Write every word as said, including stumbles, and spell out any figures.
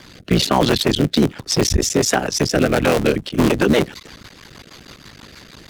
puissance de ces outils. C'est, c'est, c'est ça, c'est ça la valeur de, qui lui est donnée.